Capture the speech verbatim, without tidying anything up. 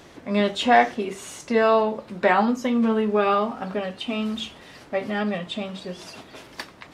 I'm going to check. He's still balancing really well. I'm going to change, right now I'm going to change this